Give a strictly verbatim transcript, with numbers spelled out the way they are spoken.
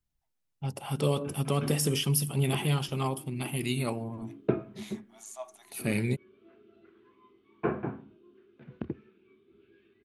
هت- هتقعد هتقعد تحسب الشمس في أنهي ناحية عشان أقعد في الناحية دي أو. بالظبط كده. فاهمني؟